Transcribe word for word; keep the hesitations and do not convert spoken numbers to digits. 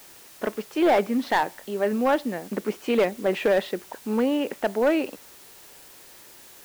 пропустили один шаг и, возможно, допустили большую ошибку. Мы с тобой